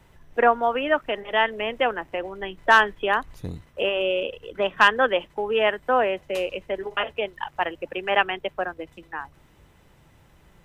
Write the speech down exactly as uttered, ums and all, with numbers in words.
promovido generalmente a una segunda instancia, sí. eh, dejando descubierto ese, ese lugar que para el que primeramente fueron designados.